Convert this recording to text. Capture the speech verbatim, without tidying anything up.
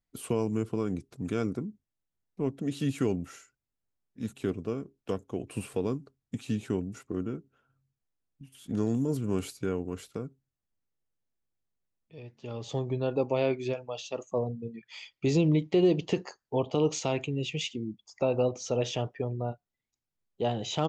Su almaya falan gittim. Geldim. Baktım iki iki olmuş. İlk yarıda dakika otuz falan iki iki olmuş böyle. İnanılmaz bir maçtı ya o maçta. Evet ya, son günlerde baya güzel maçlar falan dönüyor. Bizim ligde de bir tık ortalık sakinleşmiş gibi. Bir tık daha Galatasaray şampiyonla yani